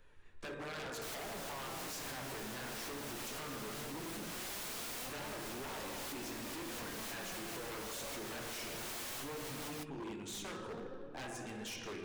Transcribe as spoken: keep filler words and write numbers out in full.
That whereas all bodies have their natural determinate movement, that of life is indifferent as regards direction, working equally in a circle as in a straight